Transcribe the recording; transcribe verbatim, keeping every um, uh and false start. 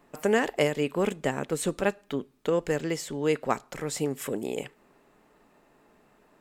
Wagner è ricordato soprattutto per le sue quattro sinfonie.